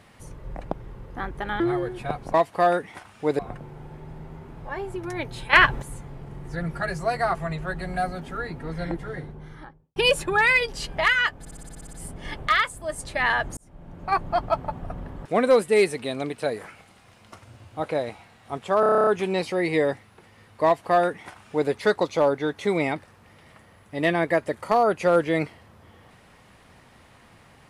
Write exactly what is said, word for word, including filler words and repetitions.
Dun, dun, dun. I wear chaps. Golf cart with a... Why is he wearing chaps? He's gonna cut his leg off when he freaking has a tree, goes in a tree. He's wearing chaps! Assless chaps! One of those days again, let me tell you. Okay, I'm charging this right here. Golf cart with a trickle charger, two amp. And then I got the car charging